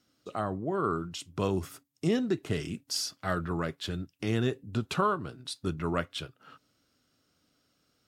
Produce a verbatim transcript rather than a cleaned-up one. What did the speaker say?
our words both indicates our direction and it determines the direction.